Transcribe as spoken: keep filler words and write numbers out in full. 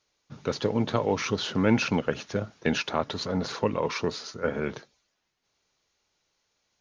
dass der Unterausschuss für Menschenrechte den Status eines Vollausschusses erhält.